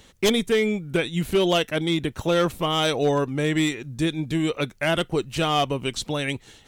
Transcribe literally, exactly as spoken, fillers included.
anything that you feel like I need to clarify or maybe didn't do an adequate job of explaining,